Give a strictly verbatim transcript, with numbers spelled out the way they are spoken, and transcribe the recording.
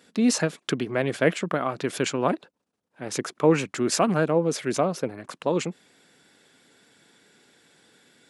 These have to be manufactured by artificial light, as exposure to sunlight always results in an explosion.